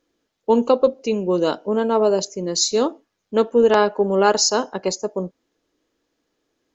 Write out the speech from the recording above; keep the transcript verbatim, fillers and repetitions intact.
Un cop obtinguda una nova destinació, no podrà acumular-se aquesta puntuació.